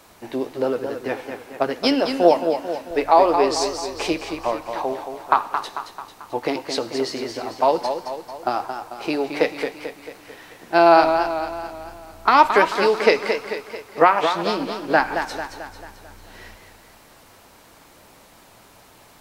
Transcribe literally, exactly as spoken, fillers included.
do a little bit different. But in the form, we always keep our toe out. Okay, so this is about uh, heel kick. Uh, after heel kick, rush knee left.